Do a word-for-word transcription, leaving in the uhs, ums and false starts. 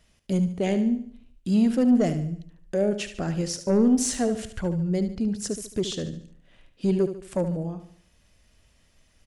And then, even then, urged by his own self-tormenting suspicion, he looked for more.